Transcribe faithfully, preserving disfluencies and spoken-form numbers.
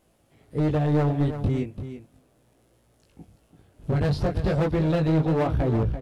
إلى يوم الدين ونستفتح بالذي هو خير.